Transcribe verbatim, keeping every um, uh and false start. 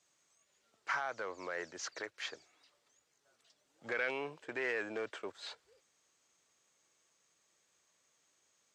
part of my description. Garang today has no troops.